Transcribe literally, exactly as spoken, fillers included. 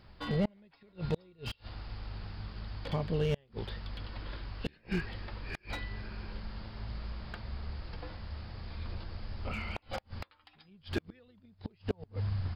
You want to make sure the blade is properly angled. She needs to really be pushed over.